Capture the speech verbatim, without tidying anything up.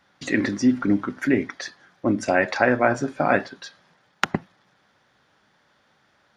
nicht intensiv genug gepflegt und sei teilweise veraltet.